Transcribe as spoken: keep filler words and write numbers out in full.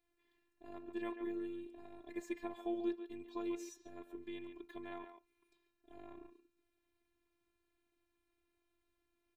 uh, but they don't really, uh, I guess they kind of hold it in place uh, from being able to come out. Um,